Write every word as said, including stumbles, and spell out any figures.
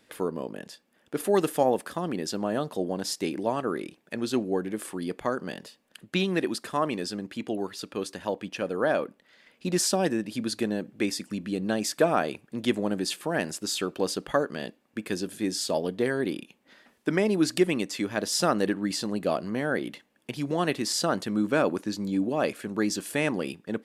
for a moment. Before the fall of communism, my uncle won a state lottery and was awarded a free apartment. Being that it was communism and people were supposed to help each other out, he decided that he was going to basically be a nice guy and give one of his friends the surplus apartment because of his solidarity. The man he was giving it to had a son that had recently gotten married, and he wanted his son to move out with his new wife and raise a family in a